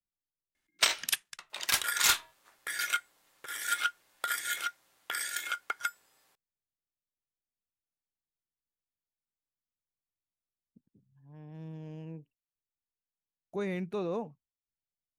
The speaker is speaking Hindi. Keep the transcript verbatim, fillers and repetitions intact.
हम्म, कोई हिंट तो दो।